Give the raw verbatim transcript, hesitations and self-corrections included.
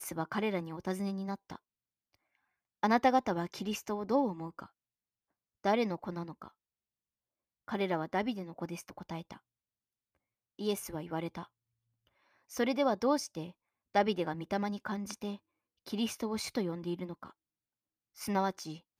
スは彼らにお尋ねになった。あなた方はキリストをどう思うか？誰の子なのか？彼らはダビデの子ですと答えた。イエスは言われた。それではどうしてダビデが御霊に感じてキリストを主と呼んでいるのか？すなわち